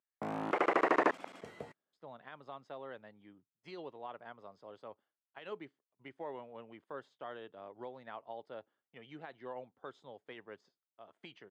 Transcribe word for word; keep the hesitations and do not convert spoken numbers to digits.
still an Amazon seller, and then you deal with a lot of Amazon sellers. So I know bef- before when, when we first started uh, rolling out Alta, you know, you had your own personal favorites uh, featured.